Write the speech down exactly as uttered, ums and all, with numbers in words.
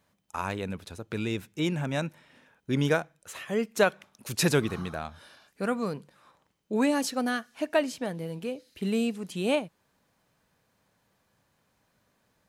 in을 붙여서 believe in 하면 의미가 살짝 구체적이 됩니다. 여러분 오해하시거나 헷갈리시면 안 되는 게 believe 뒤에